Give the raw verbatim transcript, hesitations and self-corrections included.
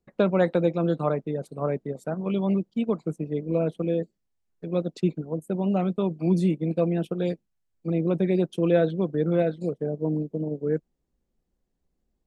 একটার পর একটা দেখলাম যে ধরাইতেই আছে ধরাইতেই আছে। আমি বলি, বন্ধু কি করতেছিস এগুলো আসলে? এগুলো তো ঠিক না। বলছে, বন্ধু আমি তো বুঝি, কিন্তু আমি আসলে মানে এগুলো থেকে যে চলে আসবো, বের হয়ে আসবো, সেরকম কোনো ওয়ে